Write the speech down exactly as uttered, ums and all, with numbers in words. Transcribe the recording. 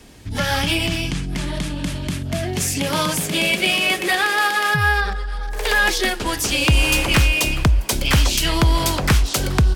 Твоих слез не видно в нашем пути. Ищу